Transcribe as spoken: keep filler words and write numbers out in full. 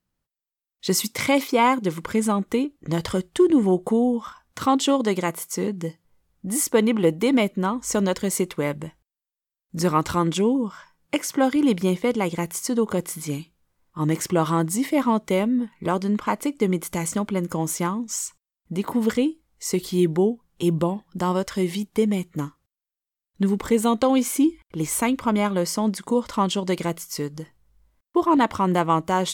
Je suis très fière de vous présenter notre tout nouveau cours trente jours de gratitude, disponible dès maintenant sur notre site Web. Durant trente jours, explorez les bienfaits de la gratitude au quotidien, en explorant différents thèmes lors d'une pratique de méditation pleine conscience. Découvrez ce qui est beau et bon dans votre vie dès maintenant. Nous vous présentons ici les cinq premières leçons du cours trente jours de gratitude. Pour en apprendre davantage